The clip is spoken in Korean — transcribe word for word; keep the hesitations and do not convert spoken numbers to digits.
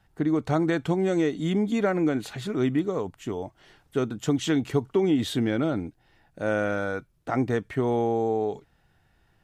그리고 당 대통령의 임기라는 건 사실 의미가 없죠. 저 정치적인 격동이 있으면은 에, 당 대표